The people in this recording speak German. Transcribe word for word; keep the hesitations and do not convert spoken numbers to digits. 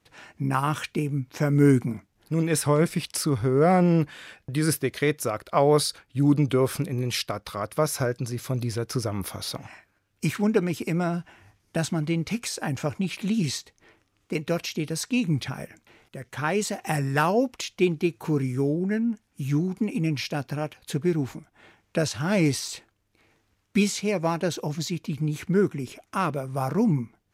nach dem Vermögen. Nun ist häufig zu hören, dieses Dekret sagt aus, Juden dürfen in den Stadtrat. Was halten Sie von dieser Zusammenfassung? Ich wundere mich immer, dass man den Text einfach nicht liest, denn dort steht das Gegenteil. Der Kaiser erlaubt den Dekurionen, Juden in den Stadtrat zu berufen. Das heißt, bisher war das offensichtlich nicht möglich. Aber warum?